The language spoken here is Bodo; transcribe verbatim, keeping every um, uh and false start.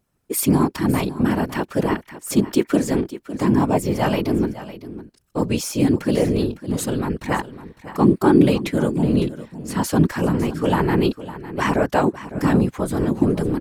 सिङाव थानाय माराठाफोरा सिद्दिफोरजों दाङाबाजि जालायदोंमोन। अबिसियन फोलेरनि मुसलमानफ्रा कंकण लैथो रुगुंनि सासन खालामनायखौ लानानै भारतआव गामि फज'नो हमदोंमोन।